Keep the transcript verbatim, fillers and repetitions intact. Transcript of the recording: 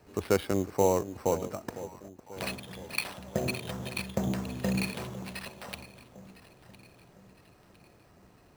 the session for, for the time.